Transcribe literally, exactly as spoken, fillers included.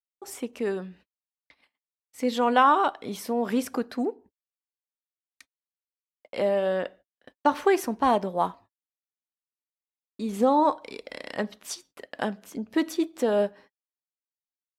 c'est que ces gens-là, ils sont risque tout. Euh, parfois, ils sont pas adroits. Ils ont un petit, un, une petite... euh,